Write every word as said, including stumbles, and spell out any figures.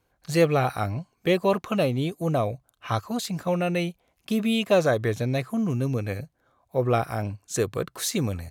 जेब्ला आं बेगर फोनायनि उनाव हाखौ सिंखावनानै गिबि गाजा बेरजेननायखौ नुनो मोनो, अब्ला आं जोबोद खुसि मोनो।